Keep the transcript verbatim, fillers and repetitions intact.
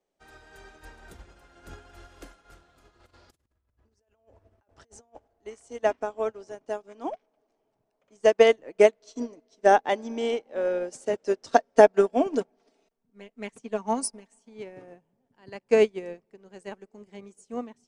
Laisser la parole aux intervenants. Isabelle Galkin qui va animer euh, cette table ronde. Merci Laurence, merci euh, à l'accueil euh, que nous réserve le Congrès Mission, merci